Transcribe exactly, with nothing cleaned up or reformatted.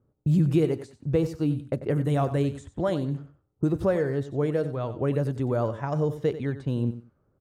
you get ex- basically everything else. They explain who the player is, what he does well, what he doesn't do well, how he'll fit your team,